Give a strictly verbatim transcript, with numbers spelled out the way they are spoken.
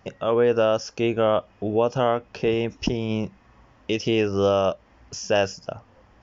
With a skier water camping, it is a siesta.